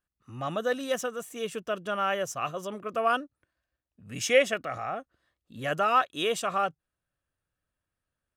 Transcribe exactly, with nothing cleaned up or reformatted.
मम दलीयसदस्येषु तर्जनाय साहसं कृतवान्, विशेषतः यदा एषः